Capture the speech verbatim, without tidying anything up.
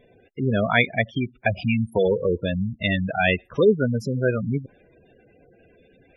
you know, I, I keep a handful open, and I close them as soon as I don't need them.